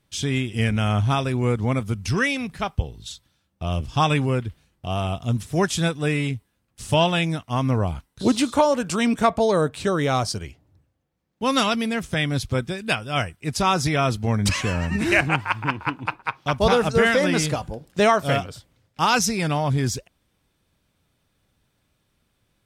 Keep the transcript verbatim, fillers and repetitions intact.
See in uh, Hollywood, one of the dream couples of Hollywood, uh, unfortunately falling on the rocks. Would you call it a dream couple or a curiosity? Well, no, I mean, they're famous, but they, no, all right. It's Ozzy Osbourne and Sharon. yeah. uh, well, they're, they're a famous couple. They are famous. Uh, Ozzy and all his